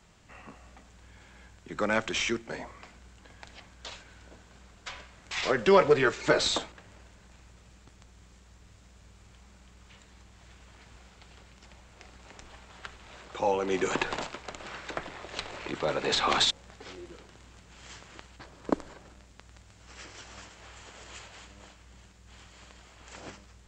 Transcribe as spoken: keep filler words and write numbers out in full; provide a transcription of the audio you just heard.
You're gonna have to shoot me. Or do it with your fists. Paul, let me do it. Keep out of this house.